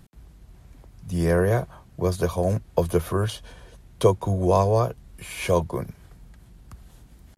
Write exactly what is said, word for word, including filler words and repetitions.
The area was the home of the first Tokugawa shogun.